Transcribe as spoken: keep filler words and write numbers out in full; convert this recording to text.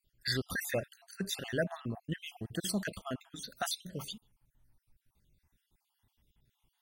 Je préfère donc retirer l'amendement numéro deux cent quatre-vingt-douze à son profit.